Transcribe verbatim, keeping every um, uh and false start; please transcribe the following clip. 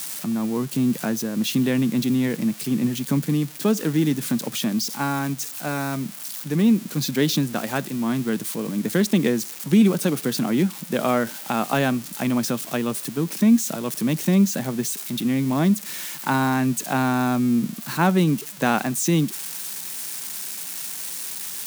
I'm now working as a machine learning engineer in a clean energy company. It was a really different options. And um, the main considerations that I had in mind were the following. The first thing is, really, what type of person are you? There are, uh, I am, I know myself, I love to build things. I love to make things. I have this engineering mind. And um, having that and seeing